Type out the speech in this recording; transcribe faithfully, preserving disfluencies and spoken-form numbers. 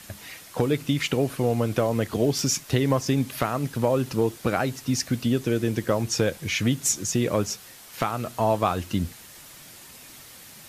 Kollektivstrafen momentan ein grosses Thema sind. Fangewalt, die breit diskutiert wird in der ganzen Schweiz. Sie als Fananwältin.